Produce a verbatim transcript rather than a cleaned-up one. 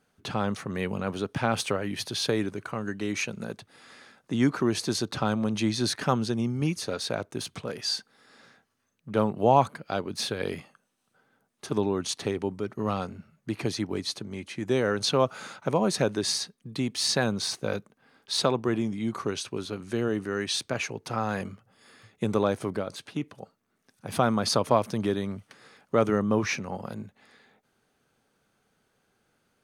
time for me. When I was a pastor, I used to say to the congregation that the Eucharist is a time when Jesus comes and he meets us at this place. Don't walk, I would say, to the Lord's table, but run, because he waits to meet you there. And so I've always had this deep sense that celebrating the Eucharist was a very, very special time in the life of God's people. I find myself often getting rather emotional, and